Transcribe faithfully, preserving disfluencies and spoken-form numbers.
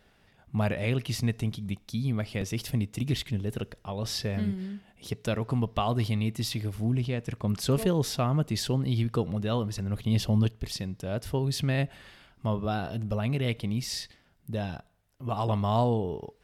Maar eigenlijk is net, denk ik, de key in wat jij zegt van die triggers kunnen letterlijk alles zijn. Mm. Je hebt daar ook een bepaalde genetische gevoeligheid. Er komt zoveel Klopt. samen. Het is zo'n ingewikkeld model. En we zijn er nog niet eens honderd procent uit, volgens mij. Maar wat het belangrijke is, dat we allemaal